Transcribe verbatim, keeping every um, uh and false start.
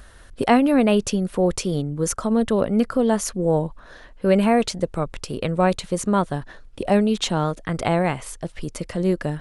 The owner in eighteen fourteen was Commodore Nicholas Waugh, who inherited the property in right of his mother, the only child and heiress of Peter Kaluga.